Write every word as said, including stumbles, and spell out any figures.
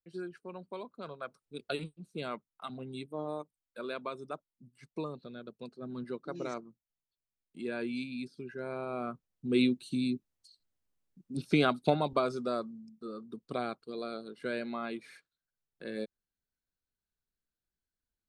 eles foram colocando, né? Porque, aí, enfim, a, a maniva, ela é a base da, de planta, né? Da planta da mandioca Isso. brava. E aí isso já meio que, enfim, a, como a base da, da- do prato, ela já é mais